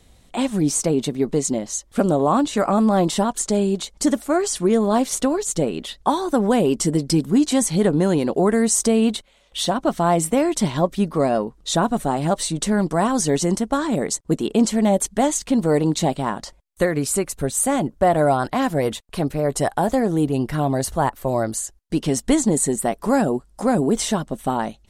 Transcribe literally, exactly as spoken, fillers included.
Every stage of your business, from the launch your online shop stage to the first real-life store stage, all the way to the did we just hit a million orders stage, Shopify is there to help you grow. Shopify helps you turn browsers into buyers with the internet's best converting checkout. thirty-six percent better on average compared to other leading commerce platforms. Because businesses that grow, grow with Shopify.